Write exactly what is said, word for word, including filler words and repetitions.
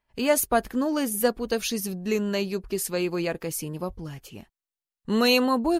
Я споткнулась, запутавшись в длинной юбке своего ярко-синего платья. Моему бойкому